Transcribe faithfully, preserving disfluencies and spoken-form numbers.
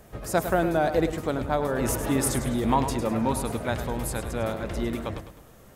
Safran uh, Electrical and Power is pleased to be mounted on most of the platforms at, uh, at the helicopter.